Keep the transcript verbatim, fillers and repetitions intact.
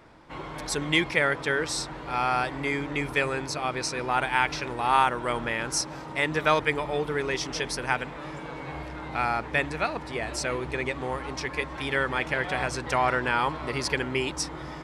some new characters, uh, new new villains, obviously a lot of action, a lot of romance, and developing older relationships that haven't uh, been developed yet. So we're going to get more intricate. Peter, my character, has a daughter now that he's going to meet.